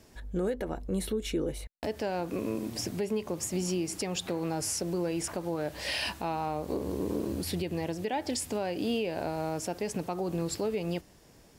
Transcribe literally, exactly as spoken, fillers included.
Но этого не случилось. Это возникло в связи с тем, что у нас было исковое судебное разбирательство и, соответственно, погодные условия не